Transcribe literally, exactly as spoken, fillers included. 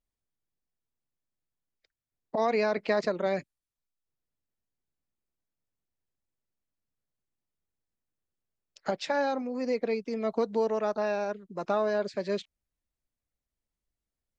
और यार क्या चल रहा है? अच्छा यार, मूवी देख रही थी। मैं खुद बोर हो रहा था यार। बताओ यार, सजेस्ट।